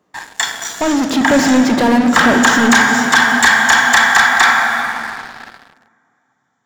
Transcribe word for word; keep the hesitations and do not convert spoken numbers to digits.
What is the cheapest way to Jalan Keraji?